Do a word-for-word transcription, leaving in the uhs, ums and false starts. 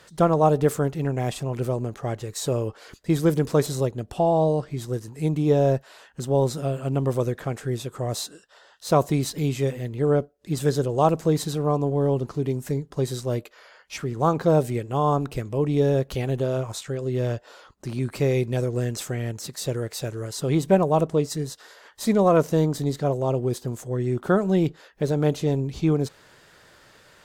done a lot of different international development projects. So he's lived in places like Nepal, he's lived in India, as well as a, a number of other countries across Southeast Asia and Europe. He's visited a lot of places around the world, including th- places like Sri Lanka, Vietnam, Cambodia, Canada, Australia, the U K, Netherlands, France, et cetera, et cetera. So he's been a lot of places, seen a lot of things, and he's got a lot of wisdom for you. Currently, as I mentioned, Hugh and his